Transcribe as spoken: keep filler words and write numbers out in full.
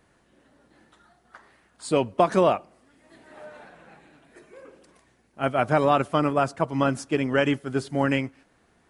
So buckle up. I've, I've had a lot of fun over the last couple months getting ready for this morning.